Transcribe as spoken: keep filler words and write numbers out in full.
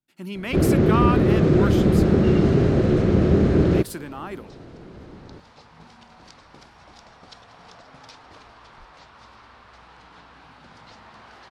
And he makes it God and worships him. He makes it an idol.